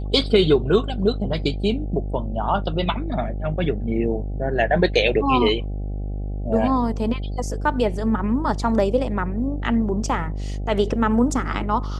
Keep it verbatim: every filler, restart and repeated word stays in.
ít khi dùng nước lắm, nước thì nó chỉ chiếm một phần nhỏ trong cái mắm thôi, không có dùng nhiều nên là nó mới kẹo được Đúng như rồi. vậy. Đúng Dạ. rồi, thế nên là sự khác biệt giữa mắm ở trong đấy với lại mắm ăn bún chả. Tại vì cái mắm bún chả ấy, nó